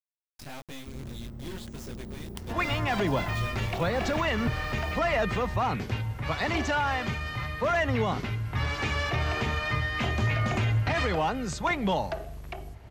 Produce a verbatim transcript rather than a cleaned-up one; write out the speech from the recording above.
tapping you specifically. Swinging everywhere. Play it to win. Play it for fun. For any time. For anyone. Everyone swing ball.